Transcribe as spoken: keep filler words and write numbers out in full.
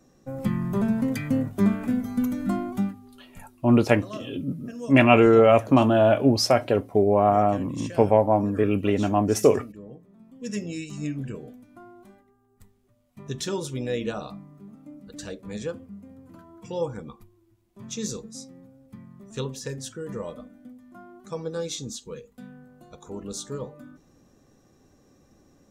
Om du tänker, menar du att man är osäker på, på vad man vill bli när man blir stor? With a new humidor. The tools we need are a tape measure, claw hammer, chisels, Phillips head screwdriver, combination square, a cordless drill.